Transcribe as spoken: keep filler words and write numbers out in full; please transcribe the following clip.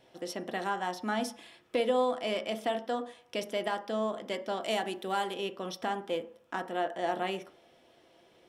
desempregadas máis, pero eh, é certo que este dato de to é habitual e constante a, a raíz